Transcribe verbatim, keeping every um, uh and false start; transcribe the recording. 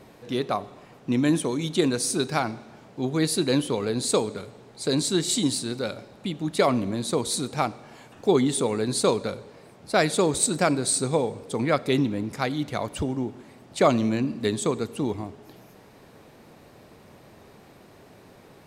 跌倒，你们所遇见的试探，无非是人所能受的。神是信实的，必不叫你们受试探，过于所能受的。在受试探的时候，总要给你们开一条出路，叫你们忍受得住哈。